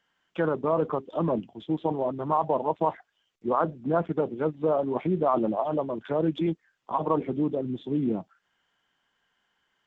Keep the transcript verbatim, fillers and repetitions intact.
كانت بارقة أمل، خصوصا وأن معبر رفح يعد نافذة غزة الوحيدة على العالم الخارجي عبر الحدود المصرية.